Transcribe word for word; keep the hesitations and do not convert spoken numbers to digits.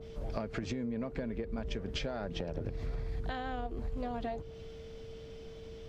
I presume you're not going to get much of a charge out of it? Um, no, I don't.